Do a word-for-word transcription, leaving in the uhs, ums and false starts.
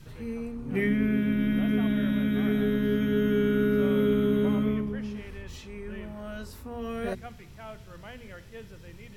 Comfy couch, reminding our kids that they need to